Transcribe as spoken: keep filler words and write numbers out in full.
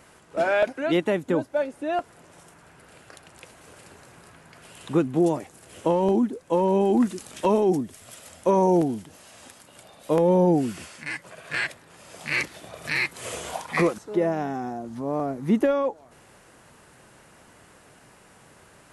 Euh, plus, Viens t'inviter. Plus par ici. Good boy. Old, old, old, old, old. Good guy. Vito.